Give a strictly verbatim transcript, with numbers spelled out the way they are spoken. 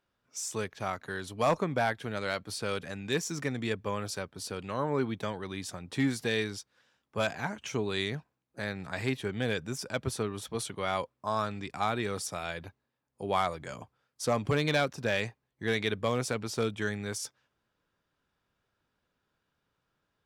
Slick Talkers, welcome back to another episode, and this is going to be a bonus episode. Normally we don't release on Tuesdays, but actually, and I hate to admit it, this episode was supposed to go out on the audio side a while ago. So I'm putting it out today. You're going to get a bonus episode during this